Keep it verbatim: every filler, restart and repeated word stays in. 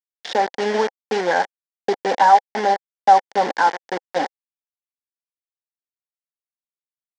shaking with fear, did the alchemist help him out of the tent.